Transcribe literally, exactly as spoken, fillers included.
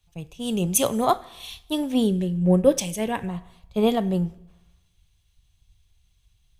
phải thi nếm rượu nữa. Nhưng vì mình muốn đốt cháy giai đoạn mà, thế nên là mình